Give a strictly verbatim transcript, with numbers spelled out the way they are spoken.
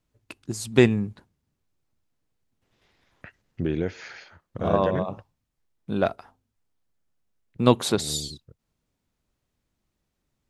سبين. بيلف. آه جماد. اه. لا. نوكسس.